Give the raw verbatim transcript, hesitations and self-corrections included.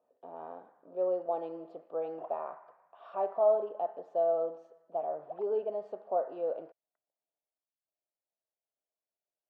uh, really wanting to bring back high quality episodes that are really going to support you and